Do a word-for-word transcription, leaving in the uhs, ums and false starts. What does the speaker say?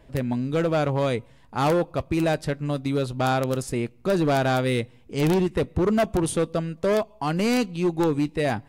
મંગળવાર હોય આવો કપિલા છઠનો દિવસ બાર વર્ષે એક જ વાર આવે, એવી રીતે પૂર્ણ પુરુષોત્તમ તો અનેક યુગો વીત્યા